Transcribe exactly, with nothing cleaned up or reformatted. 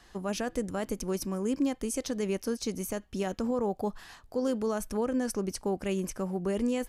вважати двадцять восьме липня тисяча дев'ятсот шістдесят п'ятого року, коли була створена Слобідсько-Українська губернія